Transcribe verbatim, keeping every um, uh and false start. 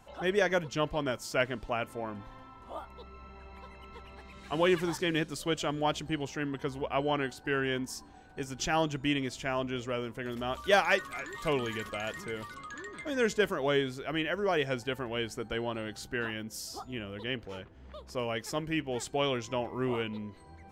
Maybe I gotta jump on that second platform. I'm waiting for this game to hit the Switch. I'm watching people stream because I want to experience is the challenge of beating its challenges rather than figuring them out. Yeah, I, I totally get that too. I mean, there's different ways. I mean, everybody has different ways that they want to experience, you know, their gameplay. So, like, some people, spoilers don't ruin